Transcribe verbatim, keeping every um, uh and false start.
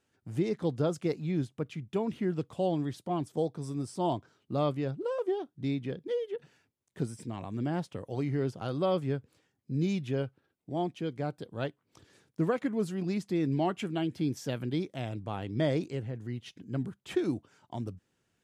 vehicle does get used, but you don't hear the call and response vocals in the song. Love ya, love ya, need ya, need ya, because it's not on the master. All you hear is I love ya, need ya, want ya, got it, right? The record was released in March of nineteen seventy, and by May, it had reached number two on the